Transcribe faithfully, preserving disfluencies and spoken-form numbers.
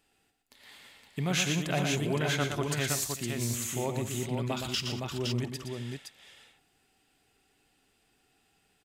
Immer schwingt ein ironischer Protest gegen vorgegebene Machtstrukturen mit,